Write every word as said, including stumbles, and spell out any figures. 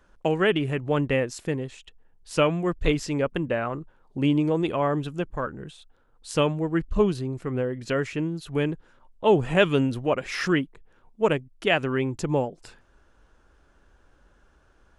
Already had one dance finished. Some were pacing up and down, leaning on the arms of their partners. Some were reposing from their exertions when, oh heavens, what a shriek! What a gathering tumult!